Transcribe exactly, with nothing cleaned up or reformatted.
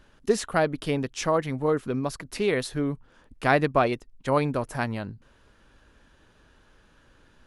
This cry became the charging word for the musketeers who, guided by it, joined D'Artagnan.